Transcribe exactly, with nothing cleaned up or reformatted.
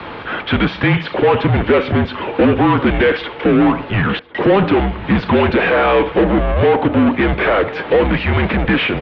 to the state's quantum investments over the next four years. Quantum is going to have a remarkable impact on the human condition.